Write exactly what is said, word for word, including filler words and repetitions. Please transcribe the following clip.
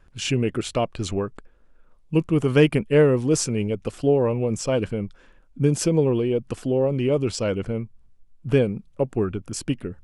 The shoemaker stopped his work, looked with a vacant air of listening at the floor on one side of him, then similarly at the floor on the other side of him, then upward at the speaker.